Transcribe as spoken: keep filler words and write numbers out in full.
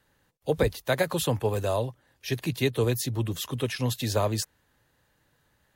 Opäť, tak ako som povedal, všetky tieto veci budú v skutočnosti závislé